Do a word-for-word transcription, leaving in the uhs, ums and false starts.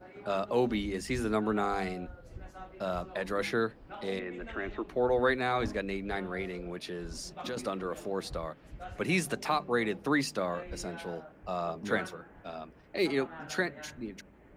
uh, Obi is he's the number nine uh, edge rusher in the transfer portal right now. He's got an eighty-nine rating, which is just under a four star. But he's the top rated three star essential um, transfer. Um, hey, you know, tra-